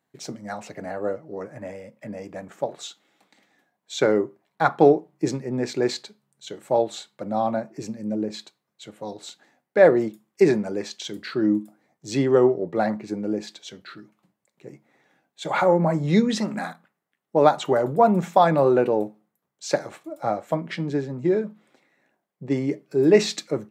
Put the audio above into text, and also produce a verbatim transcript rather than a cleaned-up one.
it's something else like an error or an A, an A then false. So apple isn't in this list, so false. Banana isn't in the list, so false. Berry is in the list, so true. Zero or blank is in the list, so true. Okay. So how am I using that? Well, that's where one final little set of uh, functions is in here. The list of